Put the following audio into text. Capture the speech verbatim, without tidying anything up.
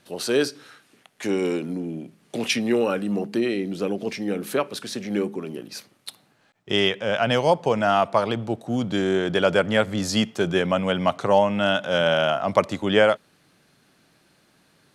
française que nous continuons à alimenter et nous allons continuer à le faire parce que c'est du néocolonialisme. Et euh, en Europe, on a parlé beaucoup de, de la dernière visite d'Emmanuel Macron, euh, en particulier